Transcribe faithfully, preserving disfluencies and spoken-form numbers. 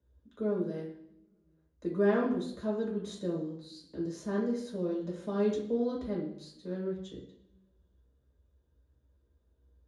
grow there. The ground was covered with stones, and the sandy soil defied all attempts to enrich it.